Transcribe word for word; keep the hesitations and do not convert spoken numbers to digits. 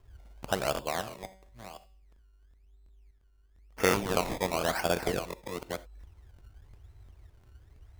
الأربعة يرغبون على حركة